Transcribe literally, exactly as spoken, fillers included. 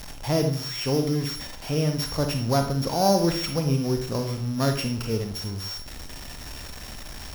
Heads, shoulders, hands clutching weapons, all were swinging with those marching cadences.